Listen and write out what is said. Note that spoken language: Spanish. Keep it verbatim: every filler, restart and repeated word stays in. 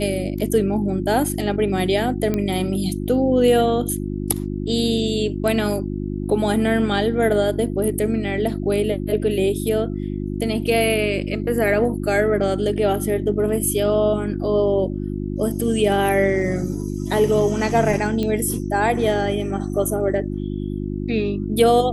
eh, estuvimos juntas en la primaria, terminé mis estudios y bueno, como es normal, ¿verdad? Después de terminar la escuela, el colegio, tenés que empezar a buscar, ¿verdad? Lo que va a ser tu profesión o, o estudiar algo, una carrera universitaria y demás cosas, ¿verdad? Sí. Yo